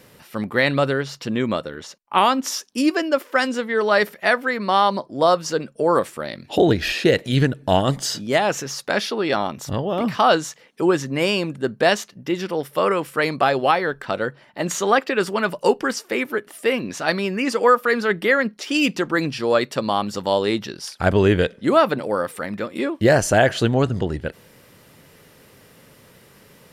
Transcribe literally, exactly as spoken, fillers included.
From grandmothers to new mothers, aunts, even the friends of your life, every mom loves an Aura frame. Holy shit, even aunts? Yes, especially aunts. Oh, wow. Because it was named the best digital photo frame by Wirecutter and selected as one of Oprah's favorite things. I mean, these Aura frames are guaranteed to bring joy to moms of all ages. I believe it. You have an Aura frame, don't you? Yes, I actually more than believe it.